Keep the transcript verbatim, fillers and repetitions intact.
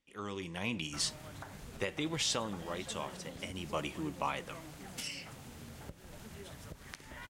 early nineties that they were selling rights off to anybody who would buy them.